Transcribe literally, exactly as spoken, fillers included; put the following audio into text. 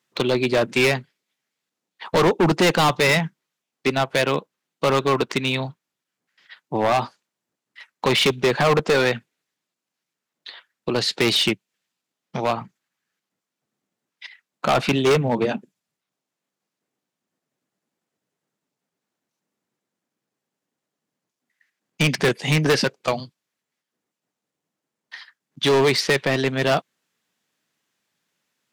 तो लगी जाती है। और वो उड़ते कहाँ पे है? बिना पैरों पैरों के उड़ती नहीं हो। वाह, कोई शिप देखा है उड़ते हुए? बोला स्पेसशिप। वाह, काफी लेम हो गया। हिंट दे हिंट दे सकता हूँ। जो इससे पहले मेरा